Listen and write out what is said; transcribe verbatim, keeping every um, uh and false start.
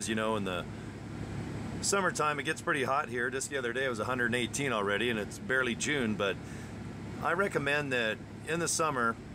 You know, in the summertime it gets pretty hot here. Just the other day it was one hundred eighteen already, and it's barely June, but I recommend that in the summer